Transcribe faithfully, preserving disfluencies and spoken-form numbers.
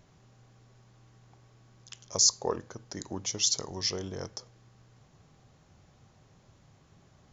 а сколько ты учишься уже лет